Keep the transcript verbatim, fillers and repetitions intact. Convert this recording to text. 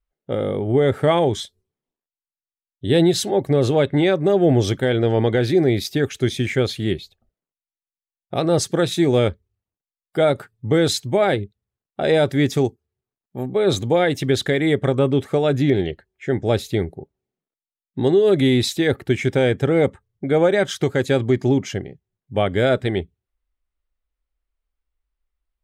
«Warehouse». Я не смог назвать ни одного музыкального магазина из тех, что сейчас есть. Она спросила, «Как Best Buy?» А я ответил, «В Best Buy тебе скорее продадут холодильник, чем пластинку». Многие из тех, кто читает рэп, говорят, что хотят быть лучшими, богатыми.